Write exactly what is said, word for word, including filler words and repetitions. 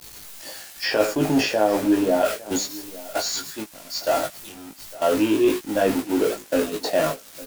Shafut Shah Williams, a Sufi master in Ali neighbourhood of Berlin town.